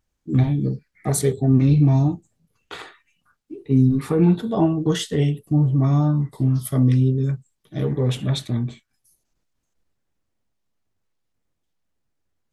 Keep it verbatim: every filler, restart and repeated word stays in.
né? Eu passei com minha irmã e foi muito bom. Gostei com irmã, com família. Eu gosto bastante.